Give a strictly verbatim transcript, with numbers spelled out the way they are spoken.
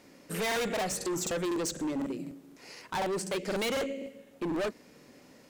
the very best in serving this community. I will stay committed in working